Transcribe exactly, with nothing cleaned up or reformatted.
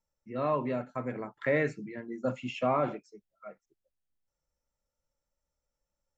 Ou bien à travers la presse, ou bien les affichages, et cetera et cetera.